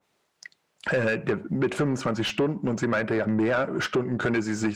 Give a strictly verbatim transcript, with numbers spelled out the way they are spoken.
äh, mit fünfundzwanzig Stunden und sie meinte, ja, mehr Stunden könne sie sich